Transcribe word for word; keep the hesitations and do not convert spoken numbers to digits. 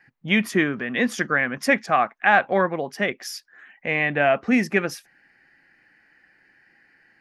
YouTube and Instagram and TikTok at Orbital Takes. And uh, please give us